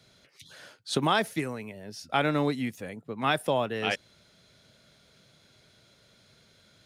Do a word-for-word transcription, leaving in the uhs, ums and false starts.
So my feeling is, I don't know what you think, but my thought is I